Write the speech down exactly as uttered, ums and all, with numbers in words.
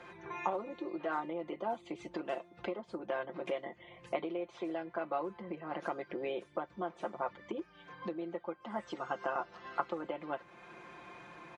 අවුරුදු උදානය දෙදහස් විසිතුන පෙර සූදානම ගැන ඇඩිලේඩ් ශ්‍රී ලංකා බෞද්ධ විහාර කමිටුවේ වත්මත් සභාපති දුමින්ද කොට්ටහච්චි මහතා අපව දැනුවත්